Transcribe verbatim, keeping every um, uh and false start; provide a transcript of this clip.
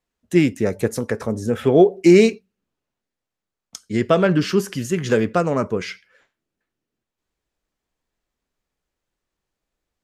était à quatre cent quatre-vingt-dix-neuf euros et il y avait pas mal de choses qui faisaient que je ne l'avais pas dans la poche.